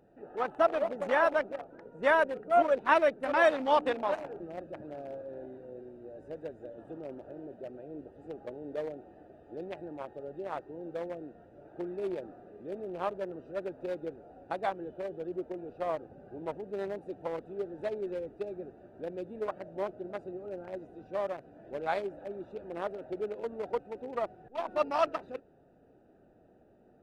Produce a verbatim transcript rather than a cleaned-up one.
والسبب في زياده زياده سوء الحال الاجتماعي للمواطن المصري. النهارده احنا الساده الزملاء والمحامين متجمعين بخصوص القانون دون، لان احنا معترضين على القانون دون كليا، لان النهارده انا مش راجل تاجر هاجي اعمل ايقاع ضريبي كل شهر والمفروض ان انا امسك فواتير زي زي التاجر. لما يجي لي واحد مواطن مثلا يقول انا عايز استشاره ولا عايز اي شيء من هذا القبيل، اقول له خد فاتوره واقف النهارده عشان